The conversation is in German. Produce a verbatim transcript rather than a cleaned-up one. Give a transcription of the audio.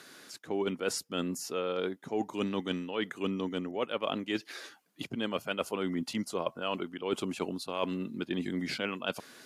Co-Investments, äh, Co-Gründungen, Neugründungen, whatever angeht. Ich bin ja immer Fan davon, irgendwie ein Team zu haben, ja, und irgendwie Leute um mich herum zu haben, mit denen ich irgendwie schnell und einfach